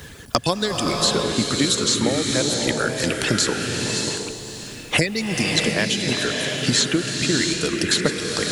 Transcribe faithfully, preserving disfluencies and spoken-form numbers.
Upon their doing so, he produced a small pad of paper and a pencil. Handing these to Ashton Kirk, he stood peering them expectantly.